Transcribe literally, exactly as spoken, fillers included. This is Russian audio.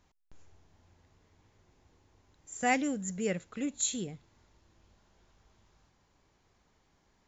салют сбер включи